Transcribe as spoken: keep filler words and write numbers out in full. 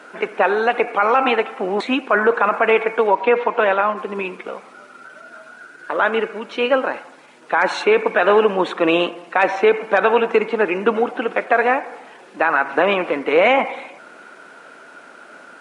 అంటే తెల్లటి పళ్ళ మీదకి పూసి పళ్ళు కనపడేటట్టు ఒకే ఫోటో ఎలా ఉంటుంది మీ ఇంట్లో? అలా మీరు పూజ చేయగలరా? కాసేపు పెదవులు మూసుకుని కాసేపు పెదవులు తెరిచిన రెండు మూర్తులు పెట్టరుగా. దాని అర్థం ఏమిటంటే